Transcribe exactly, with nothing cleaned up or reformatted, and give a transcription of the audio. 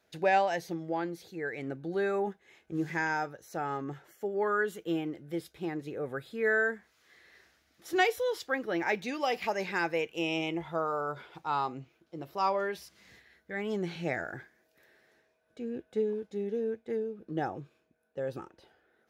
as well as some ones here in the blue. And you have some fours in this pansy over here. It's a nice little sprinkling. I do like how they have it in her, um, in the flowers. Are there any in the hair? Do, do, do, do, do. No, there is not.